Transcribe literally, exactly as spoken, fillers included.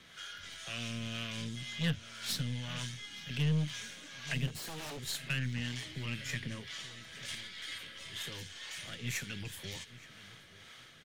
Um, yeah, so, um, again, I got Solo Spider-Man, you want to check it out. So, uh, issue number four.